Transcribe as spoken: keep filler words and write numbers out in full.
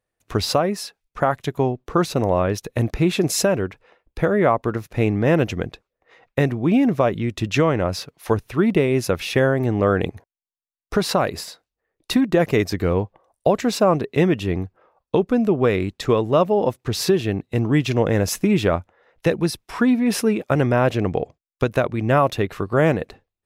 Precise, practical, personalized, and patient-centered perioperative pain management. And we invite you to join us for three days of sharing and learning. Precise. Two decades ago, ultrasound imaging opened the way to a level of precision in regional anesthesia that was previously unimaginable, but that we now take for granted.